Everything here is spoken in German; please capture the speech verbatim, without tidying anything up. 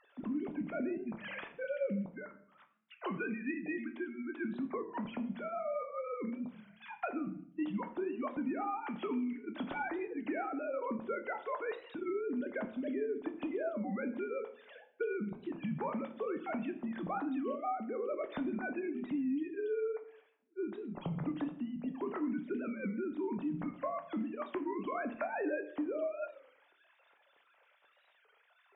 Und dann diese Idee mit dem, mit dem Supercomputer. Also, ich mochte, ich mochte die Anleitung total gerne und da gab es auch echt eine ganze Menge witzige Momente. Äh, jetzt die Borderstory fand ich jetzt nicht so wahnsinnig überragend, aber man kann dann halt irgendwie äh, wirklich die, die Protagonistin am Ende so, und die war für mich auch so, so ein Highlight dieser